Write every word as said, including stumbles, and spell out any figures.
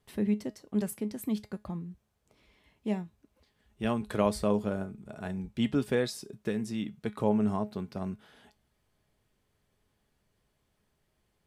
verhütet und das Kind ist nicht gekommen. Ja. Ja, und krass auch äh, ein Bibelvers, den sie bekommen hat und dann